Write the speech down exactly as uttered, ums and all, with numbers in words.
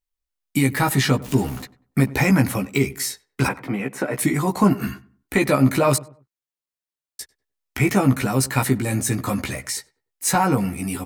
Ihr Coffeeshop boomt. Mit Payment von X bleibt mehr Zeit für Ihre Kunden. Peter und Klaus... Peter und Klaus Kaffeeblends sind komplex. Zahlungen in Ihre